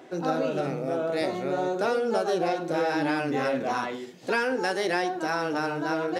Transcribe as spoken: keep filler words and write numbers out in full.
Preso, tal la di rai, tal la di rai, tal la di rai, tal la di rai.